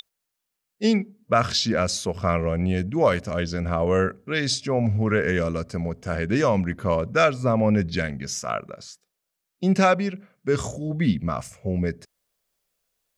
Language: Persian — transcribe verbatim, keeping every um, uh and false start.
این بخشی از سخنرانی دوایت آیزنهاور، رئیس جمهور ایالات متحده آمریکا در زمان جنگ سرد است. این تعبیر به خوبی مفهوم